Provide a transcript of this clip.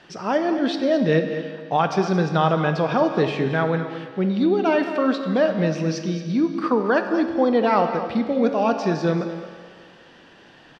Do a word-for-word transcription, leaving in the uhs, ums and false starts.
As I understand it, autism is not a mental health issue. Now, when, when you and I first met, Miz Liskey, you correctly pointed out that people with autism